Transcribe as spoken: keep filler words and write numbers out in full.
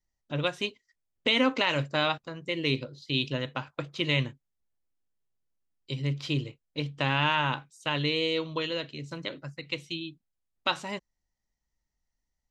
algo así. Pero claro, está bastante lejos. Sí, la de Pascua es chilena, es de Chile. Está, sale un vuelo de aquí de Santiago. Pasa que si pasas